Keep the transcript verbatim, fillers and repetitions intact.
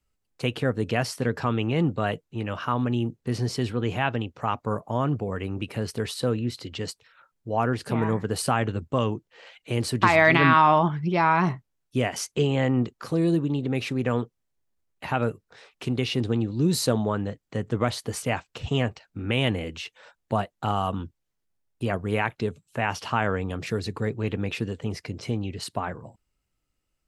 take care of the guests that are coming in, but, you know, how many businesses really have any proper onboarding because they're so used to just water's coming yeah. over the side of the boat. And so just fire now. Yeah. Yes. And clearly we need to make sure we don't have a conditions when you lose someone that, that the rest of the staff can't manage. But um, yeah, reactive, fast hiring, I'm sure is a great way to make sure that things continue to spiral.